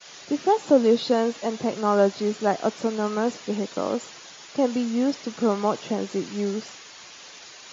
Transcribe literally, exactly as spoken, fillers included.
Because solutions and technologies like autonomous vehicles can be used to promote transit use.